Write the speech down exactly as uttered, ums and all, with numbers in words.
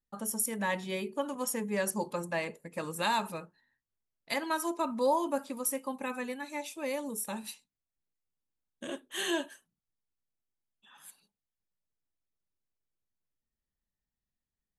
alta sociedade. E aí, quando você vê as roupas da época que ela usava, era umas roupas boba que você comprava ali na Riachuelo, sabe?